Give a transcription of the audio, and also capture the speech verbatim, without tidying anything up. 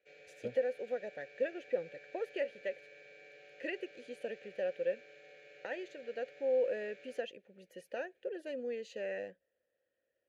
I teraz uwaga tak, Grzegorz Piątek, polski architekt, krytyk i historyk literatury, a jeszcze w dodatku y, pisarz i publicysta, który zajmuje się